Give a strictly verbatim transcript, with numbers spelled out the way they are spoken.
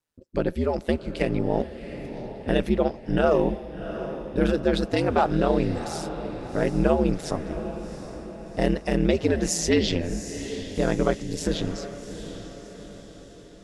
But if you don't think you can, you won't. And if you don't know, there's a, there's a thing about knowing this, right? Knowing something. And, and making a decision. Again, I go back to decisions.